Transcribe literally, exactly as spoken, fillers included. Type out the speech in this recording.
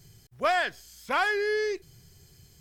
West Side